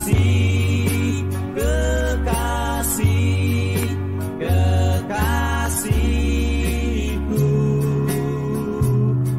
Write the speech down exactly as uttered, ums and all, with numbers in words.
kekasih, kekasihku.